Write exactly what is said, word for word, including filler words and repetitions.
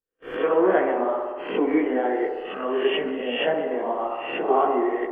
ကျွန်တော်တို့နိုင်ငံမှာလူကြီးနေရတဲ့ကျွန်တော်တို့ရှင်ပြည်နယ်ရှမ်းပြည်နယ်မှာစစ်ပွားနေတဲ့